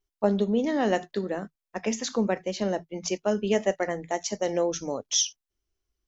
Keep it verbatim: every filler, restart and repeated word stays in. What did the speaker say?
Quan domina la lectura, aquesta es converteix en la principal via d'aprenentatge de nous mots.